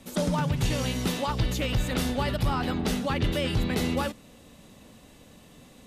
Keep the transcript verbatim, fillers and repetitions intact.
So why we're chilling, what we're chasing, why the bottom, why the basement, why